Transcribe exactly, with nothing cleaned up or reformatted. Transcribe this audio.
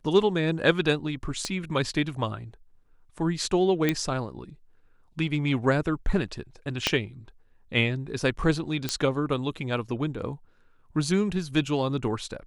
The little man evidently perceived my state of mind, for he stole away silently, leaving me rather penitent and ashamed, and, as I presently discovered on looking out of the window, resumed his vigil on the doorstep.